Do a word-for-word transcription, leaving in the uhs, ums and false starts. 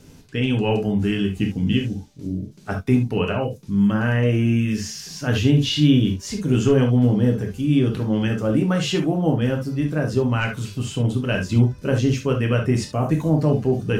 tenho o álbum dele aqui comigo, o Atemporal, mas a gente se cruzou em algum momento aqui, outro momento ali, mas chegou o momento de trazer o Marcos para os Sons do Brasil, para a gente poder bater esse papo e contar um pouco da